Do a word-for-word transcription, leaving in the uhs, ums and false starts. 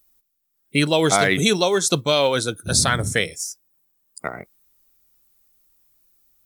He lowers I, the he lowers the bow as a, a sign of faith. All right.